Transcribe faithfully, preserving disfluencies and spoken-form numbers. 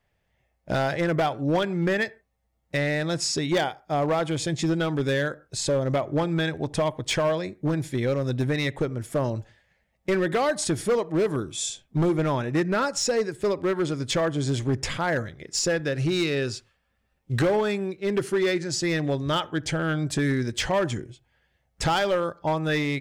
uh, in about one minute. And let's see. Yeah, uh, Roger, I sent you the number there. So in about one minute, we'll talk with Charlie Winfield on the Davini Equipment phone. In regards to Phillip Rivers, moving on, it did not say that Phillip Rivers of the Chargers is retiring. It said that he is going into free agency and will not return to the Chargers. Tyler on the